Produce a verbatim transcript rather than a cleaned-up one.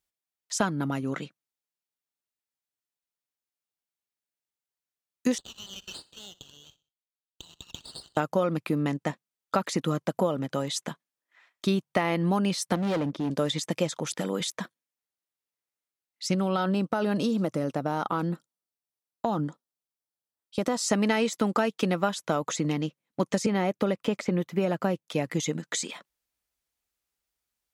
Sanna Majuri. kolmekymmentä kaksituhattakolmetoista. Kiittäen monista mielenkiintoisista keskusteluista. Sinulla on niin paljon ihmeteltävää, Ann. On. Ja tässä minä istun kaikkine vastauksineni, mutta sinä et ole keksinyt vielä kaikkia kysymyksiä.